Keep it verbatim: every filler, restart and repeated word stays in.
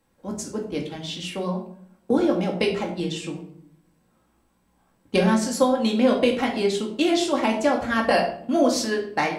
我只问点传师说：“我有没有背叛耶稣？”点传师说：“你没有背叛耶稣，耶稣还叫他的牧师来